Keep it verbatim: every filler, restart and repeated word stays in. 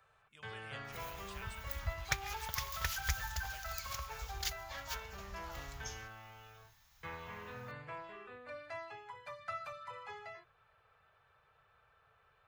You'll really enjoy the chance.